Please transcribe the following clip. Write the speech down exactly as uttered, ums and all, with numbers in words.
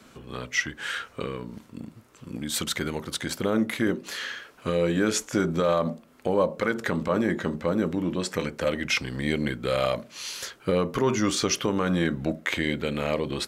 znači iz Srpske demokratske stranke, jeste da ova predkampanja i kampanja budu dosta letargični, mirni, da prođu sa što manje buke, da narod